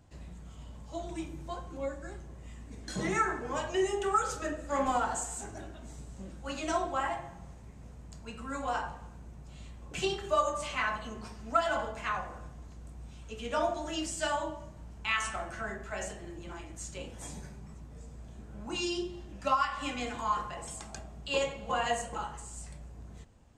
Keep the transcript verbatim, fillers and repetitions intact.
Holy fuck, Margaret. They're wanting an endorsement from us. Well, you know what? We grew up. Pink votes have incredible power. If you don't believe so, ask our current president of the United States. We got him in office. It was us.